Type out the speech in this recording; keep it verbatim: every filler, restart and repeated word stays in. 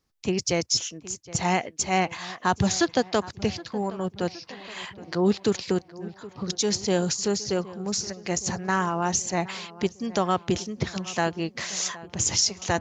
тэгж ажиллана. Цай а бусад одоо бүтээгдэхүүнүүд бол ингээ үйлдвэрлэлүүд нь хөгжөөсөө өсөөсөө хүмүүс ингээ санаа аваасаа бидэнд байгаа бэлэн технологиг бас ашиглаад